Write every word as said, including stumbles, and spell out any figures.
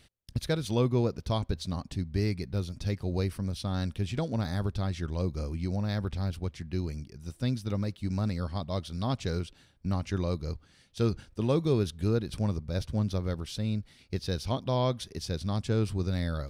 It's got its logo at the top. It's not too big. It doesn't take away from the sign because you don't want to advertise your logo. You want to advertise what you're doing. The things that'll make you money are hot dogs and nachos, not your logo. So the logo is good. It's one of the best ones I've ever seen. It says hot dogs. It says nachos with an arrow.